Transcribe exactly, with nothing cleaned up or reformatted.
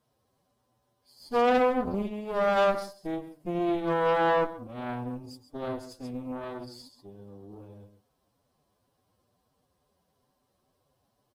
So he asked if the old man's blessing was still with